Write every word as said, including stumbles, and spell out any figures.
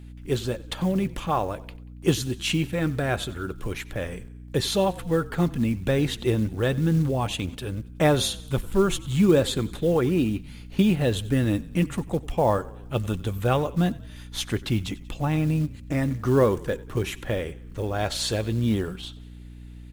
is that Tony Pollock is the chief ambassador to Pushpay, a software company based in Redmond, Washington. As the first U S employee, he has been an integral part of the development, strategic planning, and growth at Pushpay the last seven years.